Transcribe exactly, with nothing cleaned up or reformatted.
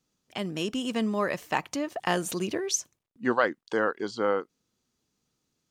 and maybe even more effective as leaders? You're right. There is a